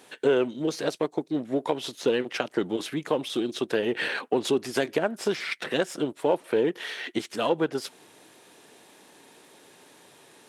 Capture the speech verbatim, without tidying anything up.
äh, musst erst mal gucken, wo kommst du zu deinem Shuttlebus, wie kommst du ins Hotel und so dieser ganze Stress im Vorfeld, ich glaube, das